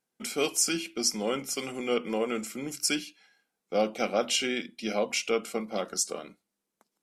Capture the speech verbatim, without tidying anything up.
neunzehnhundertvierzig bis neunzehnhundertneunundfünfzig war Karatschi die Hauptstadt von Pakistan.